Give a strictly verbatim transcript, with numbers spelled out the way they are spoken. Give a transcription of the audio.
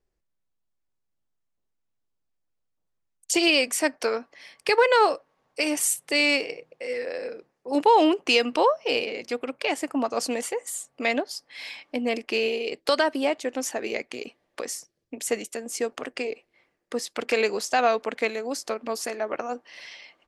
Sí, exacto. Que bueno, este, eh, hubo un tiempo, eh, yo creo que hace como dos meses, menos, en el que todavía yo no sabía que, pues, se distanció porque, pues, porque le gustaba o porque le gustó, no sé, la verdad.